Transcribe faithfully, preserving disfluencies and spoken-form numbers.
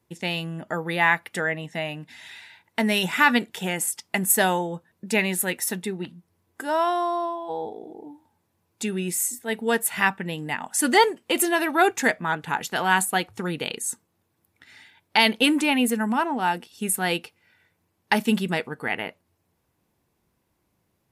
anything or react or anything. And they haven't kissed. And so Danny's like, so do we go? Do we, like, what's happening now? So then it's another road trip montage that lasts like three days. And in Danny's inner monologue, he's like, I think he might regret it.